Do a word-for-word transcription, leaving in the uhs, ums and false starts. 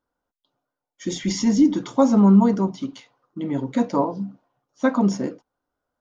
Je suis saisi de trois amendements identiques, numéros quatorze, cinquante-sept.